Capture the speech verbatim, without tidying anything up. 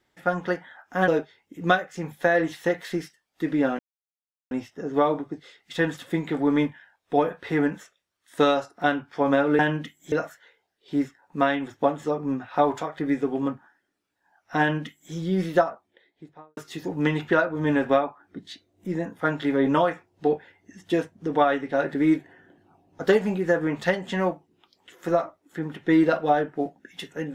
frankly, and it makes him fairly sexist, to be honest, as well, because he tends to think of women by appearance first and primarily, and that's his main response, like how attractive is the woman, and he uses that his powers to sort of manipulate women as well, which isn't frankly very nice, but it's just the way the character is. I don't think it's ever intentional for that for him to be that way, but it just ends